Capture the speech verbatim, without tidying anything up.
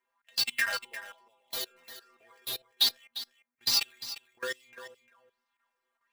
As he traveled along, so heard voice saying, "Vasily, where are you going?"